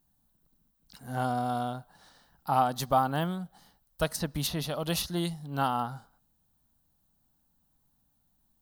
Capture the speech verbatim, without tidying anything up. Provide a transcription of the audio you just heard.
a džbánem, tak se píše, že odešli na